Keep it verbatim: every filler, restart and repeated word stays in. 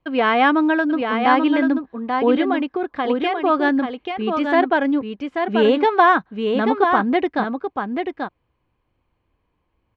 വ്യായാമങ്ങളൊന്നും വ്യായാമങ്ങളൊന്നും ഒരു മണിക്കൂർ കളിക്കാൻ പോകാമെന്നും പി ടി സാർ പറഞ്ഞു. പി ടി സാർ വേഗം വാ, നമുക്ക് പന്തെടുക്കാം നമുക്ക് പന്തെടുക്കാം